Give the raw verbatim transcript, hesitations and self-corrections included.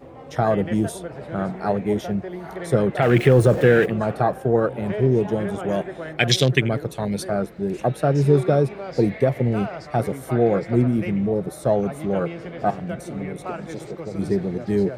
child abuse um, allegation. So Tyreek Hill's up there in my top four, and Julio Jones as well. I just don't think Michael Thomas has the upside as those guys, but he definitely has a floor, maybe even more of a solid floor um, in some of those games, just with what he's able to do.